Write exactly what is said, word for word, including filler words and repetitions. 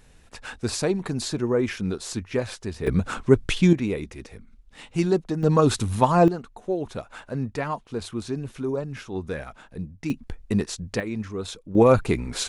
The same consideration that suggested him repudiated him. He lived in the most violent quarter, and doubtless was influential there, and deep in its dangerous workings.